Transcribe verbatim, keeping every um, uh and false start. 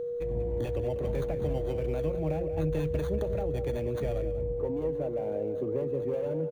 Le tomó protesta como gobernador moral ante el presunto fraude que denunciaban. Comienza la insurgencia ciudadana.